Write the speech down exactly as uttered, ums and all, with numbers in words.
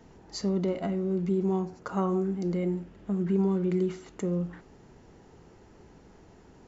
so that I will be more calm and then I will be more relieved to